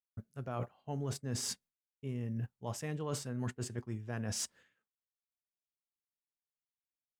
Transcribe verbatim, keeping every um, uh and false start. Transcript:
about homelessness in Los Angeles and more specifically Venice.